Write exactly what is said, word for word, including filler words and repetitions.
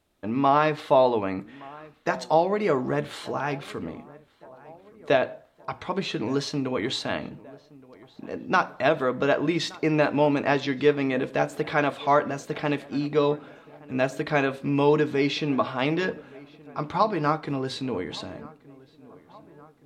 and my following, that's already a red flag for me. That I probably shouldn't listen to what you're saying. Not ever, but at least in that moment as you're giving it, if that's the kind of heart, that's the kind of ego, and that's the kind of motivation behind it, I'm probably not going to listen to what you're saying.